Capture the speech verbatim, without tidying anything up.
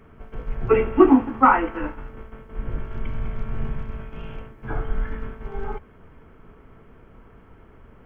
But it wouldn't surprise her.